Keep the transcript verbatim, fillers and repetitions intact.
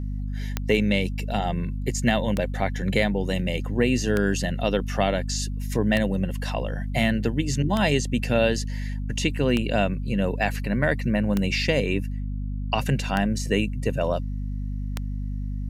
They make, um, it's now owned by Procter and Gamble. They make razors and other products for men and women of color. And the reason why is because particularly, um, you know, African-American men, when they shave, oftentimes they develop